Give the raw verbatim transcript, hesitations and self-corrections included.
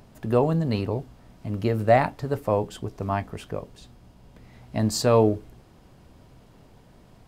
to go in the needle and give that to the folks with the microscopes. And so